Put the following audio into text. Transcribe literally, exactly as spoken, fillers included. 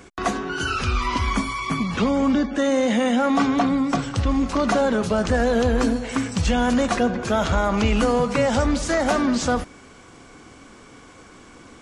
ढूंढते हैं हम तुमको दर बदर, जाने कब कहाँ मिलोगे हमसे हम सब।